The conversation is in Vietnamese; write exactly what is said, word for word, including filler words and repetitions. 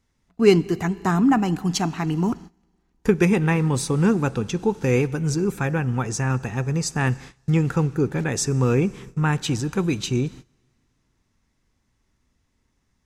Quyền từ tháng tám năm hai nghìn không trăm hai mươi mốt. Thực tế hiện nay, một số nước và tổ chức quốc tế vẫn giữ phái đoàn ngoại giao tại Afghanistan nhưng không cử các đại sứ mới mà chỉ giữ các vị trí